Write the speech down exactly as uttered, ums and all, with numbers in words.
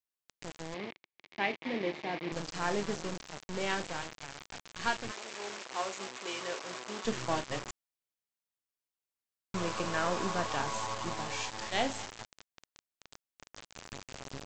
zeigt mir Lisa, wie mentale Gesundheit mehr sein kann. Harte Übungen, Pausenpläne und gute Fortsetzungen. Wir genau über das, über Stress